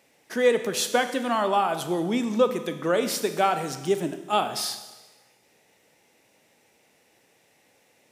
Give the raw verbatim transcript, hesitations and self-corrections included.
create a perspective in our lives where we look at the grace that God has given us